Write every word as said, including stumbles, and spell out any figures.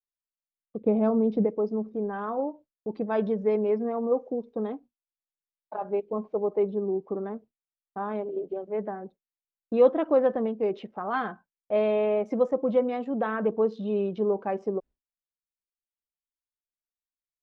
Porque realmente depois no final, o que vai dizer mesmo é o meu custo, né? Para ver quanto que eu vou ter de lucro, né? Ai, amiga, é verdade. E outra coisa também que eu ia te falar, é se você podia me ajudar depois de de locar esse